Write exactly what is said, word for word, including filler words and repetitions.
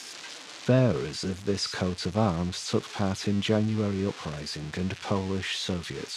Bearers of this coat of arms took part in January Uprising and Polish Soviet